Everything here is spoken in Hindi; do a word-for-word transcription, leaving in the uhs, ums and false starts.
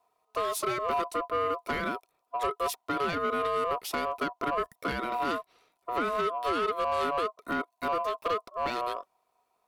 तीसरी महत्वपूर्ण क्रिया जो इस पर्यावरणीय नुकसान का प्रमुख कारण है वह है गैर विनियमित और अनधिकृत माइनिंग।